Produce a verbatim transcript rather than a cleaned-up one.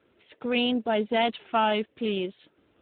screen by Z five, please.